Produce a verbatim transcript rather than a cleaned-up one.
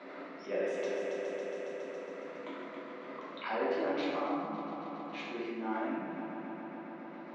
Jetzt Halt die Anspannung, spür hinein